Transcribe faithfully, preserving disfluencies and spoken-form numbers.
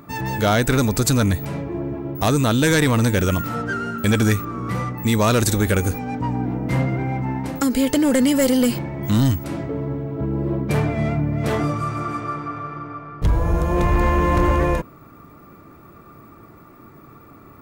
ഗായത്രിയുടെ മുത്തച്ഛൻ തന്നെ. അത് നല്ല കാര്യമാണെന്ന് കരുതണം. എന്നിട്ട് ദേ നീ വാലടച്ചിട്ട് പോയി കിടക്ക്. അഭിയേട്ടൻ ഉടനെ വരില്ലേ?